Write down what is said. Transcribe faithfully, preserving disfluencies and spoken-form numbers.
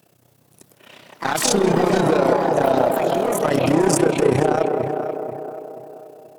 Actually, one of the uh, ideas that they have